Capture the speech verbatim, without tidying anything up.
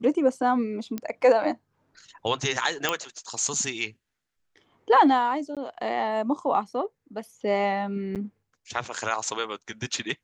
خبرتي، بس انا مش متاكده منها. هو انت عايز ناويه تتخصصي ايه؟ لا انا عايزه آه، مخ واعصاب بس. آم، مش عارفه الخلايا العصبيه ما بتجددش ليه.